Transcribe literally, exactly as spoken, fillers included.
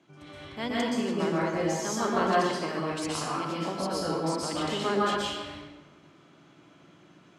And to you, Martha, some mothers feel yourself and also won't budge too much.